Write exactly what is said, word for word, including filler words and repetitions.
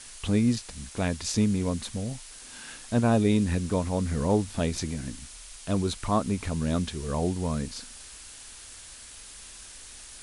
pleased and glad to see me once more, and Aileen had got on her old face again, and was partly come round to her old ways.